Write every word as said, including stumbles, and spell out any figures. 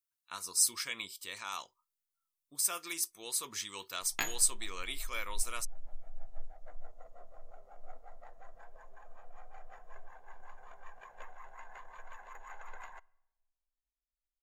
a zo sušených tehál. Usadlý spôsob života spôsobil rýchle rozrast